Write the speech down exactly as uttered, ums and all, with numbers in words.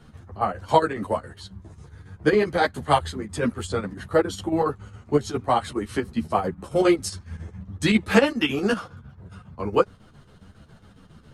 All right, hard inquiries. They impact approximately ten percent of your credit score, which is approximately fifty-five points, depending on what